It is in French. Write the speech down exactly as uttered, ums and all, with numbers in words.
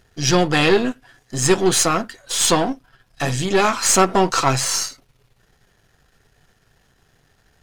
Jean Bel, zéro cinq cent à Villars-Saint-Pancrace.